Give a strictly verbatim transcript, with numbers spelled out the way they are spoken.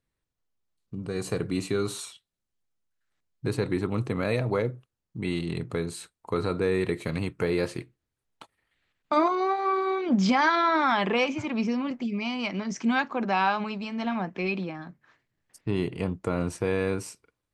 de servicios, de servicio multimedia, web y pues cosas de direcciones I P y así. Oh, ya, redes y servicios multimedia. No, es que no me acordaba muy bien de la materia. Sí, y entonces